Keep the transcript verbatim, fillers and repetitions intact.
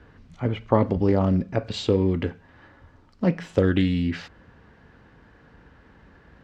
I was probably on episode like thirty.